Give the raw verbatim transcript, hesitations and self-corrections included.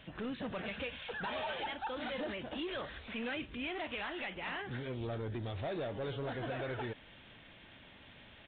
Incluso porque es que vamos a quedar todo derretido. Si no hay piedra que valga ya. La retina falla. ¿Cuáles son las que están derretidas?